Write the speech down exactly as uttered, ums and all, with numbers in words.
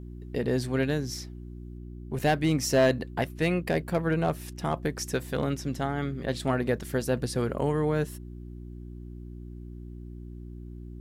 it is what it is. With that being said, I think I covered enough topics to fill in some time. I just wanted to get the first episode over with.